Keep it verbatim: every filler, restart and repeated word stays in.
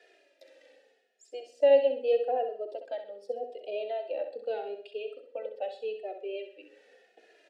ސިއްސާގެން ދިޔަކަހަލަ ގޮތަކަށް ނުޒުހަތު އޭނާގެ އަތުގައި އޮތް ކޭކު ކޮޅު ތަށީގައި ބޭއްވި